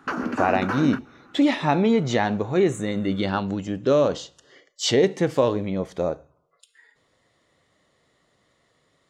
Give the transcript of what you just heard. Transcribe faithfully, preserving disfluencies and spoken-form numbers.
فرنگی توی همه جنبه‌های زندگی هم وجود داشت، چه اتفاقی میافتاد؟